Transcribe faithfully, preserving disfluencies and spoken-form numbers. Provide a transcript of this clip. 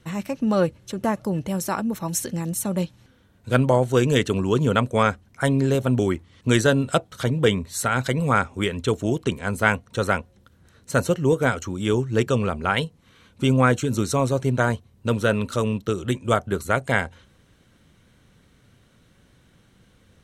Hai khách mời, chúng ta cùng theo dõi một phóng sự ngắn sau đây. Gắn bó với nghề trồng lúa nhiều năm qua, anh Lê Văn Bùi, người dân ấp Khánh Bình, xã Khánh Hòa, huyện Châu Phú, tỉnh An Giang cho rằng sản xuất lúa gạo chủ yếu lấy công làm lãi. Vì ngoài chuyện rủi ro do thiên tai, nông dân không tự định đoạt được giá cả